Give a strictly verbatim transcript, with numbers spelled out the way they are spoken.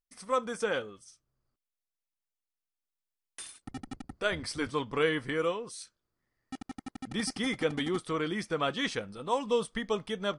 from the cells. Thanks, little brave heroes. This key can be used to release the magicians and all those people kidnapped